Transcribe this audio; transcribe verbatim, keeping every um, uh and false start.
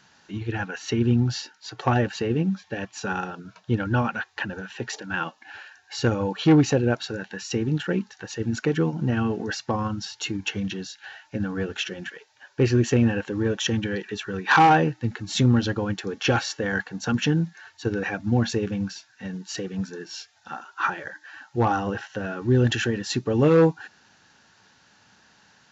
you could have a savings, supply of savings that's, um, you know, not a kind of a fixed amount. So here we set it up so that the savings rate, the savings schedule, now responds to changes in the real exchange rate. Basically saying that if the real exchange rate is really high, then consumers are going to adjust their consumption so that they have more savings, and savings is uh, higher. While if the real interest rate is super low,